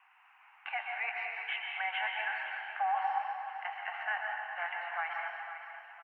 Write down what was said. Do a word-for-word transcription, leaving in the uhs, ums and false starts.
Cap rates which measure use, force as asset values rising.